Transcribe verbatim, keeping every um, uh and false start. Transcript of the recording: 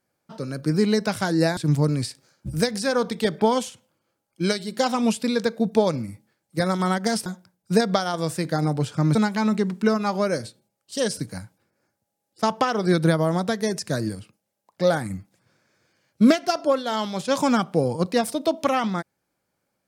Επειδή λέει τα χαλιά, συμφωνήσει. Δεν ξέρω τι και πώς, λογικά θα μου στείλετε κουπόνι. Για να με αναγκάσετε. Δεν παραδοθήκαν όπως είχαμε να κάνω και επιπλέον αγορές. Χαίστηκα. Θα πάρω δύο-τρία πραγματάκια έτσι κι αλλιώς. Klein. Μετά πολλά όμως έχω να πω ότι αυτό το πράγμα